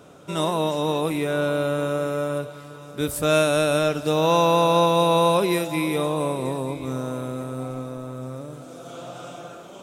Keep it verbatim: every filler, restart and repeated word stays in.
ناید به فردای قیامت.